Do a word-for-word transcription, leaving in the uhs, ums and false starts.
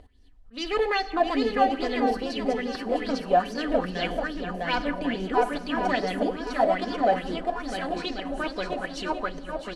వివరణాత్మక నివేదికలను స్వీకరించే వ్యాసాలు ఉన్నాయి కాబట్టి మీరు సమాచారాన్ని సంక్షిప్తంగా పంచుకోవచ్చు.